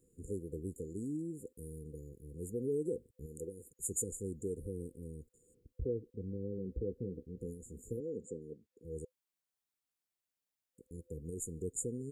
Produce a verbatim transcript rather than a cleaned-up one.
completed a week of leave, and, uh, and it's been really good. Um, the wife successfully did her uh, port, the Maryland Portland International Show, which I, I was at the Mason-Dixon